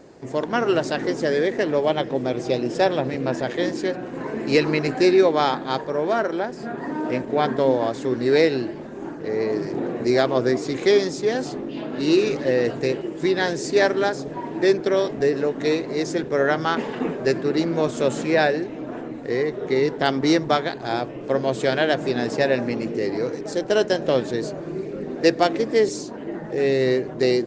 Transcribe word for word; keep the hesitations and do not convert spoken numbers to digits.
Informar a las agencias de viajes, lo van a comercializar las mismas agencias y el Ministerio va a aprobarlas en cuanto a su nivel, eh, digamos, de exigencias y este, financiarlas dentro de lo que es el programa de turismo social eh, que también va a promocionar, a financiar el Ministerio. Se trata entonces de paquetes eh, de